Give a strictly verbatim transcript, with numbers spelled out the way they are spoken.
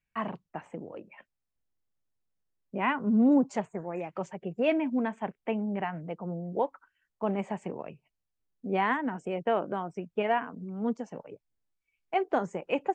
harta cebolla. ¿Ya? Mucha cebolla, cosa que tienes una sartén grande como un wok con esa cebolla. ¿Ya? No, si esto, no, si queda mucha cebolla. Entonces, esta